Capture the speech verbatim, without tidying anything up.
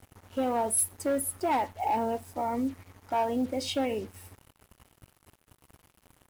He was two steps away from calling the sheriff.